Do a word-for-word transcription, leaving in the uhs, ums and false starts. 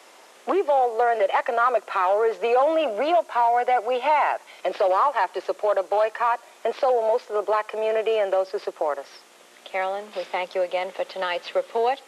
We've all learned that economic power is the only real power that we have. And so I'll have to support a boycott, and so will most of the black community and those who support us. Carolyn, we thank you again for tonight's report.